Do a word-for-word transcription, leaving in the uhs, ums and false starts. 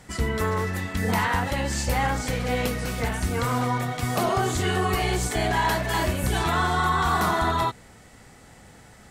La recherche et l'éducation, aujourd'hui c'est la tradition.